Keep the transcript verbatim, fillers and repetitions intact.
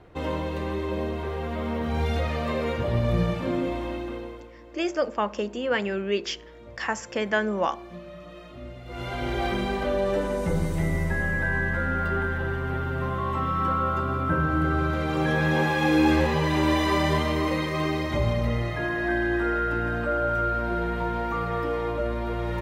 Please look for Katie when you reach Cuscaden Walk.